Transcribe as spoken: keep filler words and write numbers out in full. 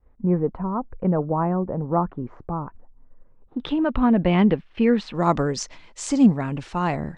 near the top in a wild and rocky spot. He came upon a band of fierce robbers sitting round a fire.